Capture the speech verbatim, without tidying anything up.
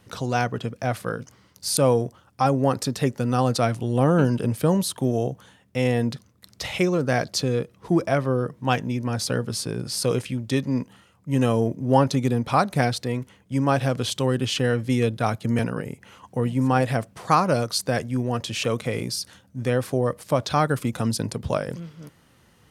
collaborative effort. So I want to take the knowledge I've learned in film school and tailor that to whoever might need my services. So if you didn't, you know, want to get in podcasting, you might have a story to share via documentary, or you might have products that you want to showcase. Therefore, photography comes into play. Mm-hmm.